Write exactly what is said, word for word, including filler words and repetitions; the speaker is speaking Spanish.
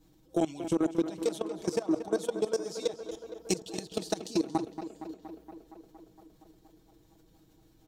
Con mucho respeto, es que eso es lo que se habla. Por eso yo le decía, esto, esto está aquí, hermano.